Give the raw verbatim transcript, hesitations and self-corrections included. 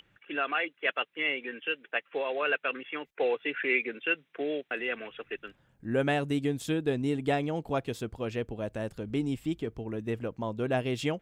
kilomètres qui appartient à Egan Sud. Fait qu'il faut avoir la permission de passer chez Egan Sud pour aller à Mont-Sir-Pléthune. Le maire d'Egan Sud, Neil Gagnon, croit que ce projet pourrait être bénéfique pour le développement de la région.